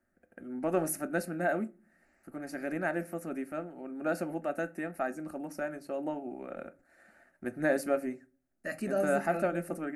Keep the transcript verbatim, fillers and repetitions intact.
المبادرة ما استفدناش منها قوي، فكنا شغالين عليه الفترة دي فاهم، والمناقشة المفروض بعد تلات أيام، فعايزين نخلصه يعني إن شاء الله ونتناقش بقى فيه. اكيد أنت قصدك حابب تعمل إيه الفترة